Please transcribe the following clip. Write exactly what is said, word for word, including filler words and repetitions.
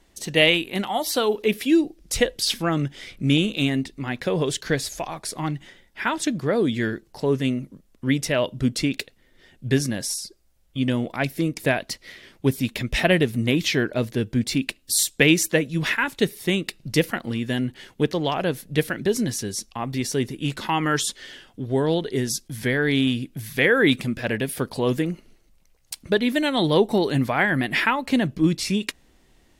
today, and also a few tips from me and my co-host Chris Fox on how to grow your clothing retail boutique business. You know, I think that with the competitive nature of the boutique space, that you have to think differently than with a lot of different businesses. Obviously, the e-commerce world is very, very competitive for clothing. But even in a local environment, how can a boutique